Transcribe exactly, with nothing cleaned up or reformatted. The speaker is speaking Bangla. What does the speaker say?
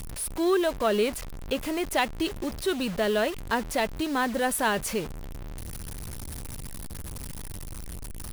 স্কুল ও কলেজ, এখানে চারটি উচ্চ বিদ্যালয় আর চারটি মাদ্রাসা আছে।